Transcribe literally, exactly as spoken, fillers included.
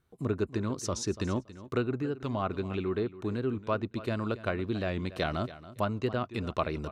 മൃഗത്തിനോ സസ്യത്തിനോ പ്രകൃതിദത്ത മാർഗങ്ങളിലൂടെ പുനരുൽപ്പാദിപ്പിക്കാനുള്ള കഴിവില്ലായ്മയ്ക്കാണ് വന്ധ്യത എന്ന് പറയുന്നത്.